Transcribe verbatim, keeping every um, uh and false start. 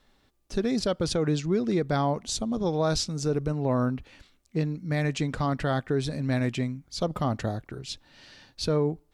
Today's episode is really about some of the lessons that have been learned in managing contractors and managing subcontractors. So